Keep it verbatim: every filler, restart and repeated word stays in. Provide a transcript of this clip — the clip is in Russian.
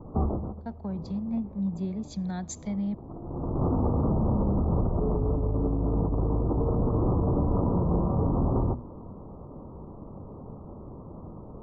Какой день недели семнадцатое ноября?